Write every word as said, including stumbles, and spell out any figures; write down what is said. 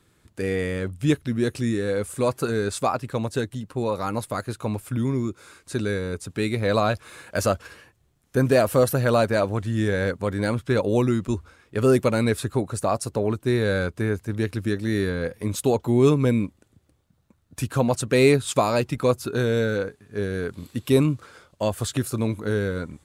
Det er virkelig, virkelig uh, flot uh, svar, de kommer til at give på, at Randers faktisk kommer flyvende ud til, uh, til begge halvleje. Altså, den der første halvleg der, hvor de, uh, hvor de nærmest bliver overløbet. Jeg ved ikke, hvordan F C K kan starte så dårligt. Det, uh, det, det er virkelig, virkelig uh, en stor gåde, men de kommer tilbage, svarer rigtig godt uh, uh, igen, og får skiftet nogle, øh,